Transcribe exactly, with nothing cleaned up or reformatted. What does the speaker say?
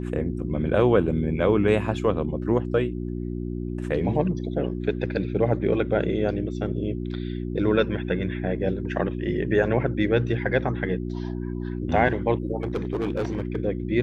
فاهم؟ طب ما من الاول، لما من الاول هي حشوه، طب ما تروح طيب. انت ما هو فاهمني؟ المشكلة فعلا في التكاليف. الواحد بيقول لك بقى ايه يعني، مثلا ايه، الولاد محتاجين حاجة اللي مش عارف ايه، يعني واحد بيبدي حاجات عن حاجات. انت عارف امم. برضه زي ما انت بتقول الأزمة كده كبيرة.